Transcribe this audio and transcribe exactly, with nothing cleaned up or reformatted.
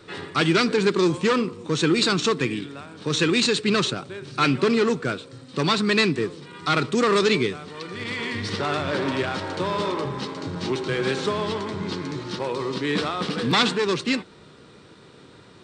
Ayudantes de producción, José Luis Ansótegui, José Luis Espinosa, Antonio Lucas, Tomás Menéndez, Arturo Rodríguez. Y actor, ustedes son formidables. Más de doscientos...